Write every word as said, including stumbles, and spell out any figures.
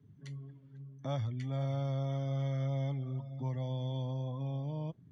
أهل القرى